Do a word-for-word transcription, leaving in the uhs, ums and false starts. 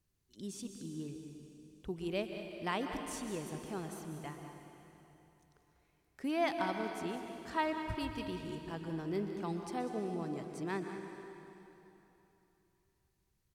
이십이 일 독일의 라이프치히에서 태어났습니다. 그의 아버지 칼 프리드리히 바그너는 경찰 공무원이었지만